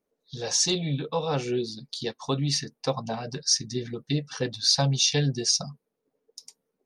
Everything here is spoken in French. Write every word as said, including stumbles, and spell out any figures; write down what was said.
La cellule orageuse qui a produit cette tornade s'est développée près de Saint-Michel-des-Saints.